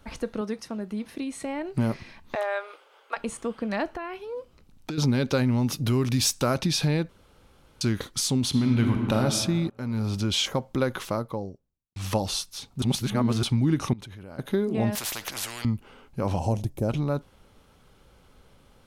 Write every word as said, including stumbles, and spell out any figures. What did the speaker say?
echte product van de diepvries zijn. Ja. Um, maar is het ook een uitdaging? Het is een uitdaging, want door die statischheid is er soms minder rotatie en is de schapplek vaak al vast. Dus moest het gaan, maar het is moeilijk om te geraken, yeah. want het is like zo'n ja, van harde kern.